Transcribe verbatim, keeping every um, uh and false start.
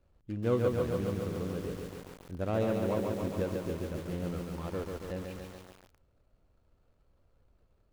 You know that my means are limited, and that I am one who destined a man of moderate attention.